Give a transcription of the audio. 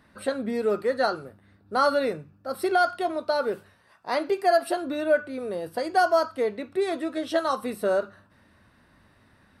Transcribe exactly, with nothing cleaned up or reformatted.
Corruption bureau के जाल में। नाजरीन, तफसीलात के मुताबिक एंटी करप्शन ब्यूरो टीम ने सईदाबाद के डिप्टी एजुकेशन ऑफिसर